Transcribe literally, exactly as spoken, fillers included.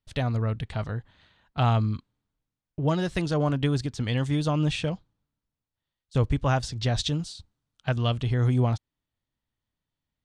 down the road to cover. Um, one of the things I want to do is get some interviews on this show. So if people have suggestions, I'd love to hear who you want to.